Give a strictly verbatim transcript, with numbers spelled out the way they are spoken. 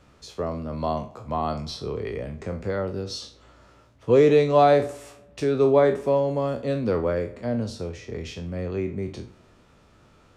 It's from the monk Mansui, and compare this fleeting life to the white foam in their wake, and association may lead me to